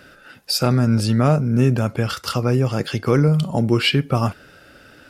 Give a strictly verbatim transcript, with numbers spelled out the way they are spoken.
Sam Nzima naît d'un père travailleur agricole embauché par un